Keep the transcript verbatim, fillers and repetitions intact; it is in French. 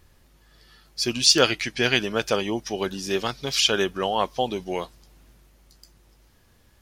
Celui-ci a récupéré les matériaux pour réaliser vingt-neuf chalets blancs à pans de bois.